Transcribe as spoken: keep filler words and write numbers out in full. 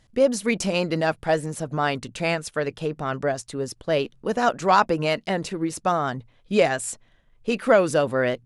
Bibbs retained enough presence of mind to transfer the capon breast to his plate without dropping it and to respond, "Yes." He crows over it.